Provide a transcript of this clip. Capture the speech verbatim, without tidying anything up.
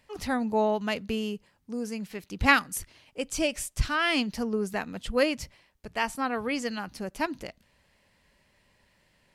long-term goal might be losing fifty pounds. It takes time to lose that much weight, but that's not a reason not to attempt it.